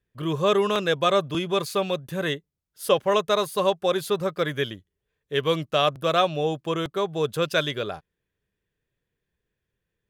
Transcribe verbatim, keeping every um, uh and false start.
ଗୃହ ଋଣ ନେବାର ଦୁଇ ବର୍ଷ ମଧ୍ୟରେ ସଫଳତାର ସହ ପରିଶୋଧ କରିଦେଲି, ଏବଂ ତା'ଦ୍ଵାରା ମୋ ଉପରୁ ଏକ ବୋଝ ଚାଲିଗଲା।